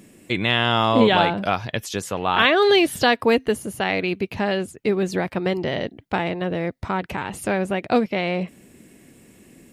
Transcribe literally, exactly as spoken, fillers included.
right now. Yeah. Like, uh, it's just a lot. I only stuck with the society because it was recommended by another podcast. So I was like, okay,